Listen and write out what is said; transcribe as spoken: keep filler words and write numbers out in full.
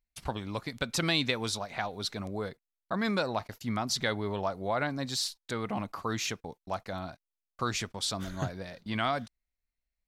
probably looking, but to me, that was like how it was going to work. I remember like a few months ago, we were like, why don't they just do it on a cruise ship or like a cruise ship or something like that? You know,